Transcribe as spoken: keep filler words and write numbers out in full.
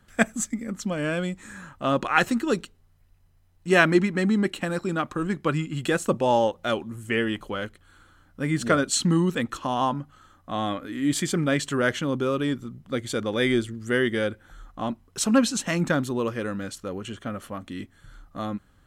That's against Miami. Uh, but I think, like, yeah, maybe maybe mechanically not perfect, but he, he gets the ball out very quick. I think he's kind of yeah. smooth and calm. Uh, you see some nice directional ability. Like you said, the leg is very good. Um, sometimes his hang time's a little hit or miss, though, which is kind of funky. Um,